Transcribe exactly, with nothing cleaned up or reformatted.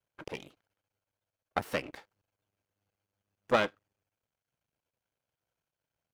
happy, I think. But